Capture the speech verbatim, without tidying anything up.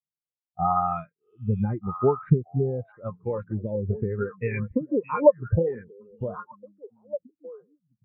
Uh, the Night Before Christmas, of course, is always a favorite. And personally, I love Napoleon, but